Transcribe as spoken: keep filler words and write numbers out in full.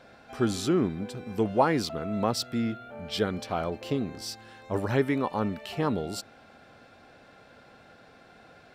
Presumed, the wise men must be Gentile kings, arriving on camels